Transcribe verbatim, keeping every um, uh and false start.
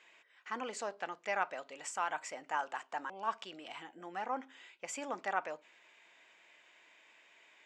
Hän oli soittanut terapeutille saadakseen tältä tämän lakimiehen numeron, ja silloin terapeutti